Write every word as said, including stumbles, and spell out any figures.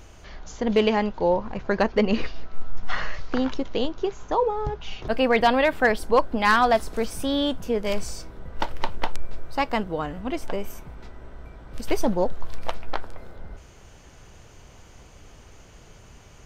Sa nabilihan ko, I forgot the name. Thank you, thank you so much. Okay, we're done with our first book. Now, let's proceed to this second one. What is this? Is this a book?